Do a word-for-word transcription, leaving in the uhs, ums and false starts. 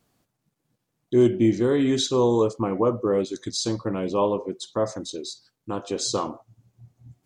It would be very useful if my web browser could synchronize all of its preferences, not just some.